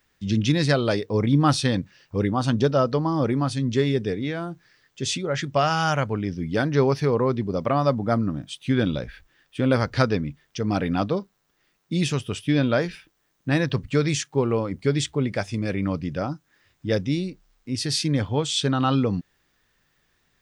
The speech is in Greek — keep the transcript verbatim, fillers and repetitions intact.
Οριμάσαν και τα άτομα, οριμάσαν και η εταιρεία και σίγουρα έχει πάρα πολλή δουλειά και εγώ θεωρώ ότι που τα πράγματα που κάνουμε Student Life, Student Life Academy και Marinato, ίσως το Student Life να είναι το πιο δύσκολο, η πιο δύσκολη καθημερινότητα, γιατί είσαι συνεχώς σε έναν άλλο.